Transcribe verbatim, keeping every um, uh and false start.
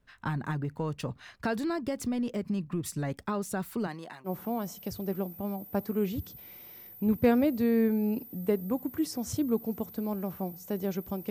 and agriculture. Kaduna gets many ethnic groups like Hausa, Fulani and l'enfant ainsi qu'à son développement pathologique nous permet de d'être beaucoup plus sensible au comportement de l'enfant. C'est-à-dire, je prends